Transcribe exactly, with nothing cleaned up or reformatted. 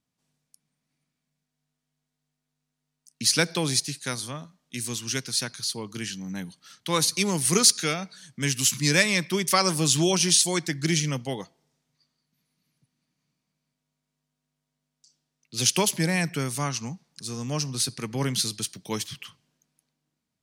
И след този стих казва, и възложете всяка своя грижа на Него. Тоест има връзка между смирението и това да възложиш своите грижи на Бога. Защо смирението е важно? За да можем да се преборим с безпокойството.